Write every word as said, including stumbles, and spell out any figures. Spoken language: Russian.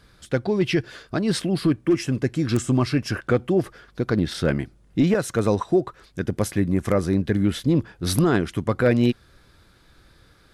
Стаковича они слушают точно таких же сумасшедших котов, как они сами. И я, сказал Хок, это последняя фраза интервью с ним, знаю, что пока они...